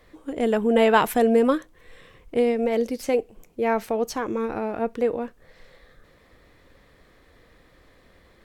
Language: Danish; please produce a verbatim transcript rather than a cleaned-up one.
Eller hun er i hvert fald med mig, øh, med alle de ting, jeg foretager mig og oplever.